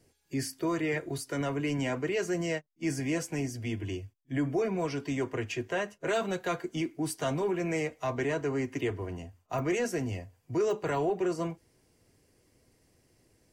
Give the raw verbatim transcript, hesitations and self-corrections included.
История установления обрезания известна из Библии. Любой может ее прочитать, равно как и установленные обрядовые требования. Обрезание было прообразом